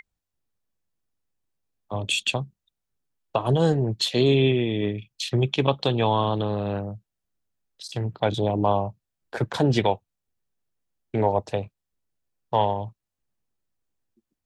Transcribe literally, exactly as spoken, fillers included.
아, 진짜? 나는 제일 재밌게 봤던 영화는 지금까지 아마 극한 직업인 것 같아. 어,